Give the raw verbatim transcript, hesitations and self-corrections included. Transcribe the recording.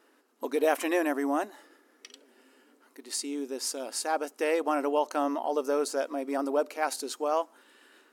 Well, good afternoon, everyone. Good to see you this uh, Sabbath day. Wanted to welcome all of those that might be on the webcast as well.